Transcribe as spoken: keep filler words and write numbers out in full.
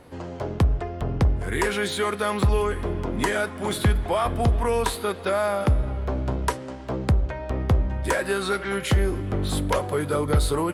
Режиссер там злой не отпустит папу просто так. Дядя заключил с папой долгосрочный